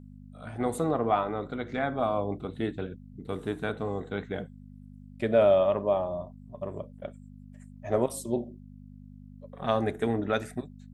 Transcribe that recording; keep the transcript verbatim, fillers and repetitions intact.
احنا وصلنا أربعة، أنا قلت لك لعبة وأنت قلت لي تلاتة، أنت قلت لي تلاتة وأنا قلت لك لعبة. كده أربع أربع لعبة. احنا بص ممكن اه نكتبهم دلوقتي في نوت.